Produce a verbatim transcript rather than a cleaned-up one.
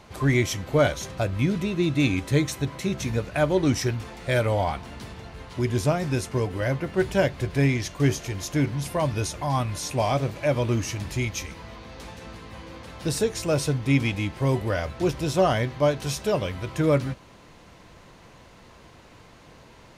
Creation Quest, a new D V D, takes the teaching of evolution head on. We designed this program to protect today's Christian students from this onslaught of evolution teaching. The six-lesson D V D program was designed by distilling the two hundred